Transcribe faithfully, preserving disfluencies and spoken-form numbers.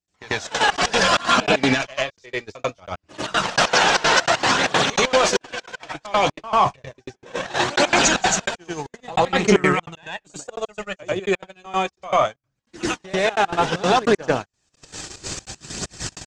Yes. Maybe not acid in the sunshine. He was a target market. I'll take you around the neck. Are you having a nice time? Yeah, I'm having a lovely time.